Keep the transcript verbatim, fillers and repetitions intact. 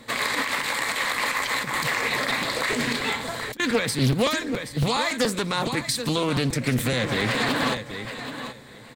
Two questions. One, why does the map explode into confetti?